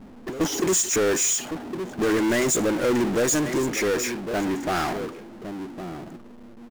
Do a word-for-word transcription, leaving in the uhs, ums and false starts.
Close to this church, the remains of an early Byzantine church can be found.